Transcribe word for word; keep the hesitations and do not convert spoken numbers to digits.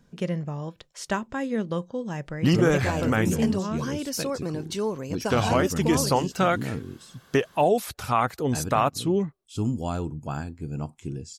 Get involved, stop by your local library. Liebe Gemeinde, der heutige Sonntag beauftragt uns dazu,